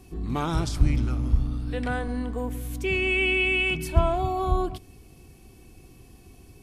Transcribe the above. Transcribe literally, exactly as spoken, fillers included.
My sweet Lord. به من گفتی تا